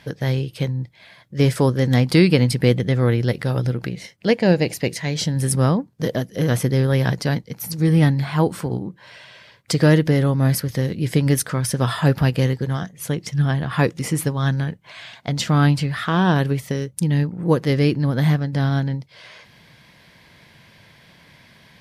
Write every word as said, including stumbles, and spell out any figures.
that they can, therefore, then they do get into bed that they've already let go a little bit. Let go of expectations as well. As I said earlier, don't. It's really unhelpful to go to bed almost with a, your fingers crossed of, I hope I get a good night's sleep tonight. I hope this is the one, and trying too hard with the, you know, what they've eaten, what they haven't done, and